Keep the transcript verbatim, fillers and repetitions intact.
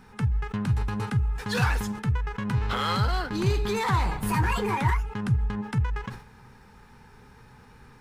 Yes! हाँ? ये क्या है? समय करो।